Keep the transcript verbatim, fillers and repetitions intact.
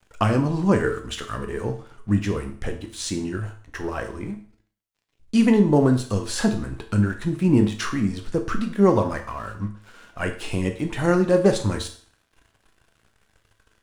I am a lawyer, Mister Armadale, rejoined Pedgift Senior dryly. Even in moments of sentiment under convenient trees with a pretty girl on my arm, I can't entirely divest myself.